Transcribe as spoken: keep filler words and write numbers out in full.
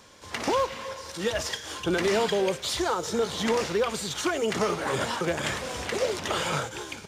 Oh, yes, and then the elbow of chance nudged you onto the officer's training program. Okay.